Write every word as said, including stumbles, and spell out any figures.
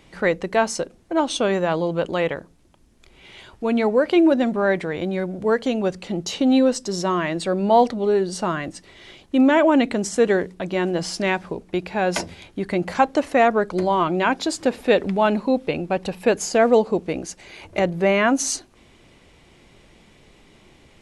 create the gusset, and I'll show you that a little bit later. When you're working with embroidery and you're working with continuous designs or multiple designs, you might want to consider, again, this snap hoop, because you can cut the fabric long, not just to fit one hooping, but to fit several hoopings. Advance